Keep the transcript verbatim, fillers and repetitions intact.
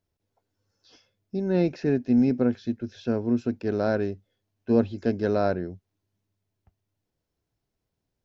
Είναι, ήξερε την ύπαρξη του θησαυρού στο κελάρι του αρχικαγκελάριου